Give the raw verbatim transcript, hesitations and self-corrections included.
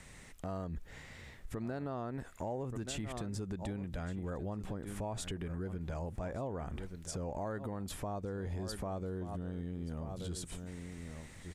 Um, from then on, all of the chieftains of the Dunedain were at one point fostered in Rivendell by Elrond. So Aragorn's father, his father, you know, just